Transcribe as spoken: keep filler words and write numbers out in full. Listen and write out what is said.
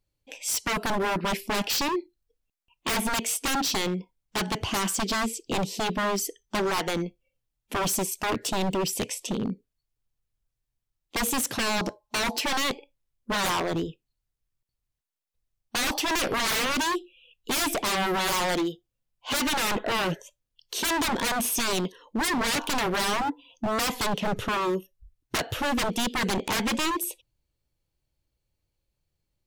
spoken word reflection as an extension of the passages in Hebrews eleven, verses thirteen through sixteen. This is called alternate reality. Alternate reality is our reality. Heaven on earth, kingdom unseen. We're walking around, nothing can prove, but proven deeper than evidence